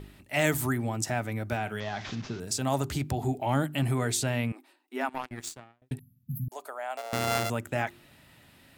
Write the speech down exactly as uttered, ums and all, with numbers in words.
everyone's having a bad reaction to this. And all the people who aren't and who are saying, yeah, I'm on your side, look around like that.